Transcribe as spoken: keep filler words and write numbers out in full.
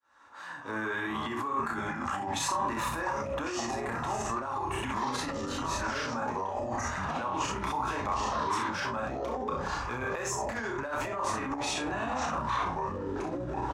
Euh, il évoque euh, le plus puissant des fers, deuil des hécatombes, la route du prosélytisme, c'est le chemin des tombes, la route du progrès, pardon, c'est le chemin des tombes. Euh, est-ce que la violence révolutionnaire